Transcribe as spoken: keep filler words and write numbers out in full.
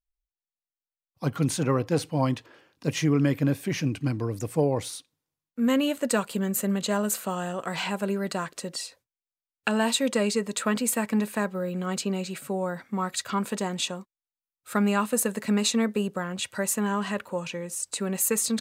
I consider at this point that she will make an efficient member of the force. Many of the documents in Majella's file are heavily redacted. A letter dated the twenty-second of February nineteen eighty-four, marked confidential, from the office of the Commissioner B Branch Personnel Headquarters to an Assistant